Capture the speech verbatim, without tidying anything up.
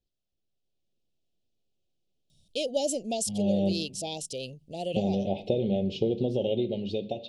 It wasn't muscularly آم، exhausting, not at all. يعني احترم، يعني مش وجهة نظر غريبة مش زي بتاعتي.